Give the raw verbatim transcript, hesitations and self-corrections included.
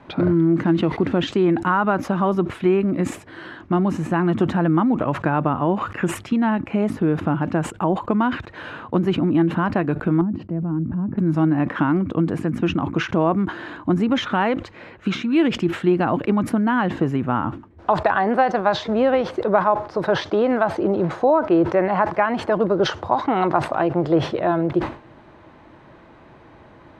Mm, kann ich auch gut verstehen. Aber zu Hause pflegen ist, man muss es sagen, eine totale Mammutaufgabe auch. Christina Käshöfer hat das auch gemacht und sich um ihren Vater gekümmert. Der war an Parkinson erkrankt und ist inzwischen auch gestorben. Und sie beschreibt, wie schwierig die Pflege auch emotional für sie war. Auf der einen Seite war es schwierig, überhaupt zu verstehen, was in ihm vorgeht. Denn er hat gar nicht darüber gesprochen, was eigentlich ähm, die